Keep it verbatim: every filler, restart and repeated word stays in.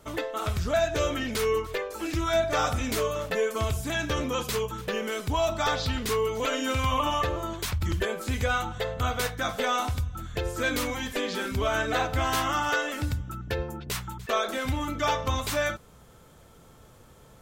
Jouer domino, jouer casino, devant Saint-Don Bosco, il me gros cachimbo, voyons. Cubain Tiga avec Tafia, c'est nous ici, je bois la caille. Pas de monde qui pense.